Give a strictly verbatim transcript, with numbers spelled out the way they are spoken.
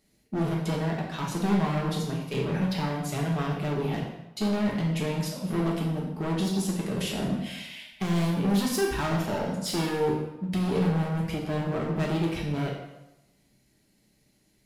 We had dinner at Casa del Mar, which is my favorite hotel in Santa Monica. We had dinner and drinks overlooking the gorgeous Pacific Ocean. And it was just so powerful to be in a room with people who are ready to commit